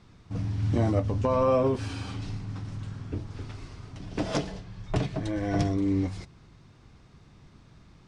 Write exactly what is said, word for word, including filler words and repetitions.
and up above, and